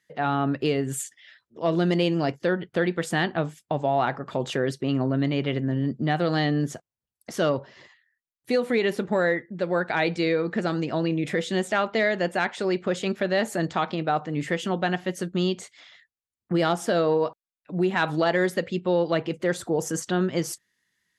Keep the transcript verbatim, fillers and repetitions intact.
um, is eliminating like thirty percent of, of all agriculture is being eliminated in the Netherlands. So feel free to support the work I do, because I'm the only nutritionist out there that's actually pushing for this and talking about the nutritional benefits of meat. We also, we have letters that people, like if their school system is